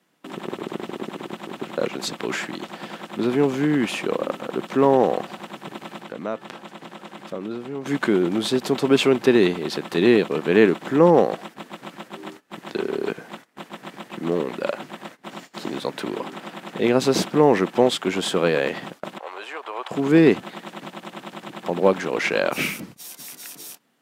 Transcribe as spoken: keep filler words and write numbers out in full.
Là, je ne sais pas où je suis. Nous avions vu sur le plan, la map, enfin, nous avions vu que nous étions tombés sur une télé, et cette télé révélait le plan de... du monde qui nous entoure. Et grâce à ce plan, je pense que je serai en mesure de retrouver l'endroit que je recherche.